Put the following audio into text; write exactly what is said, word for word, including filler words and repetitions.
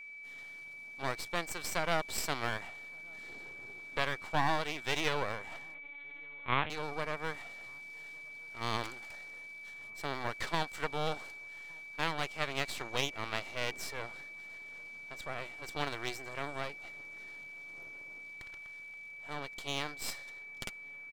more expensive setups, some are better quality video or audio or whatever. Um, some are more comfortable. I don't like having extra weight on my head, so that's why, that's one of the reasons I don't like helmet cams.